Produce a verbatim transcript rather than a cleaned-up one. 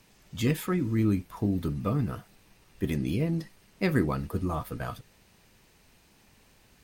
Geoffrey really pulled a boner, but in the end, everyone could laugh about it.